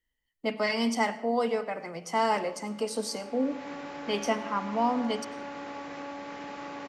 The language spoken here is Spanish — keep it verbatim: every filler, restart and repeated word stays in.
Le pueden echar pollo, carne mechada, le echan queso según, le echan jamón, le echan